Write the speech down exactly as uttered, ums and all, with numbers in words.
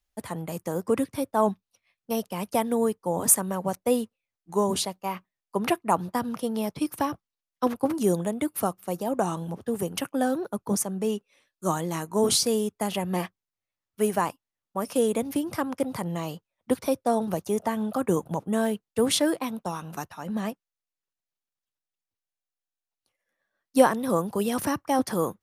trở thành đệ tử của Đức Thế Tôn. Ngay cả cha nuôi của Samawati, Gosaka, cũng rất động tâm khi nghe thuyết pháp. Ông cúng dường lên Đức Phật và giáo đoàn một tu viện rất lớn ở Kosambi gọi là Goshitarama. Vì vậy, mỗi khi đến viếng thăm kinh thành này, Đức Thế Tôn và chư Tăng có được một nơi trú xứ an toàn và thoải mái. Do ảnh hưởng của giáo pháp cao thượng,